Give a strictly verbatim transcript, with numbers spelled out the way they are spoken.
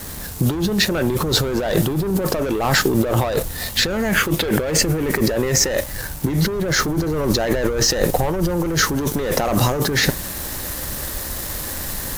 দুইজন সেনা নিখোঁজ হয়ে যায়। দুই দিন পর তাদের লাশ উদ্ধার হয়। সেনার এক সূত্রে ডয়েচে ভেলেকে জানিয়েছে বিদ্রোহীরা সুবিধাজনক জায়গায় রয়েছে। ঘন জঙ্গলের সুযোগ নিয়ে তারা ভারতীয়